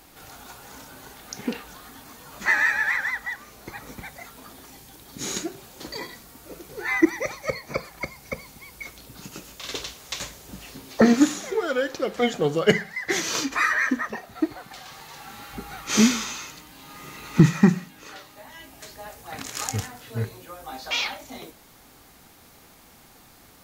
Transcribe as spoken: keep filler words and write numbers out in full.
Mano, que peixe não sai.